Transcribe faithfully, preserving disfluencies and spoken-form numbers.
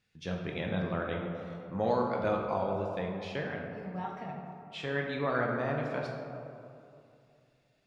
jumping in and learning more about all the things Sharon. You're welcome. Sharon, you are a manifest